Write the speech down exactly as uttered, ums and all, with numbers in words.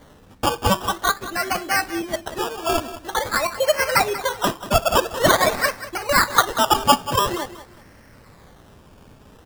นั่นนั่นนั่นเราไปหาที่ไม่ทำอะไรเรื่องอะไรคะ